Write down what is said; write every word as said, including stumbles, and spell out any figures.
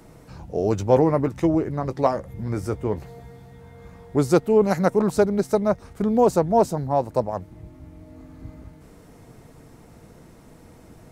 واجبرونا بالقوه ان نطلع من الزيتون. والزيتون احنا كل سنه بنستنى في الموسم، موسم هذا طبعا.